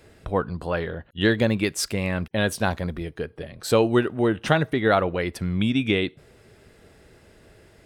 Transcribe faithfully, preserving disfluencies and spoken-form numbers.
important player, you're going to get scammed and it's not going to be a good thing. So we're we're trying to figure out a way to mitigate